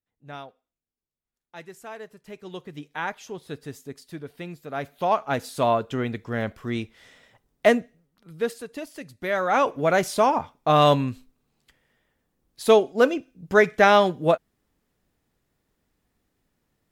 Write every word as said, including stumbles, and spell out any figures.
Now, I decided to take a look at the actual statistics to the things that I thought I saw during the Grand Prix. And the statistics bear out what I saw. Um, so let me break down what